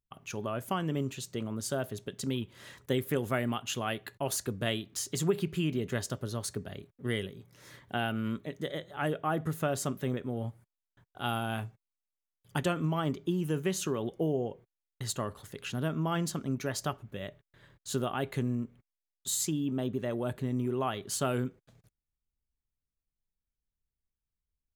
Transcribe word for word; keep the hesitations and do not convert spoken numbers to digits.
much, although I find them interesting on the surface, but to me, they feel very much like Oscar bait. It's Wikipedia dressed up as Oscar bait, really. Um, it, it, I, I prefer something a bit more... Uh, I don't mind either visceral or historical fiction. I don't mind something dressed up a bit so that I can see maybe their work in a new light. So